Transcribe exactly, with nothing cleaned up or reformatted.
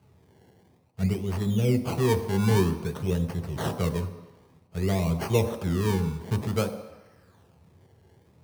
and it was in no cheerful mood that he entered his study, a large lofty room fitted at